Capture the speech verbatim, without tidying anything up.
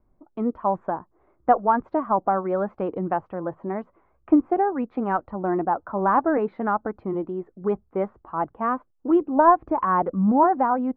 in Tulsa that wants to help our real estate investor listeners, consider reaching out to learn about collaboration opportunities with this podcast. We'd love to add more value